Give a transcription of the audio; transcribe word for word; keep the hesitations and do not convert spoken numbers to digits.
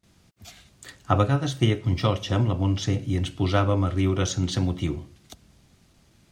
A vegades feia conxorxa amb la Montse i ens posàvem a riure sense motiu.